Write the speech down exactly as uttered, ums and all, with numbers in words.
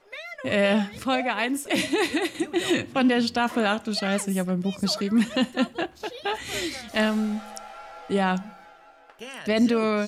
äh, Folge eins von der Staffel. Ach du Scheiße, ich habe ein Buch geschrieben. ähm, ja, wenn du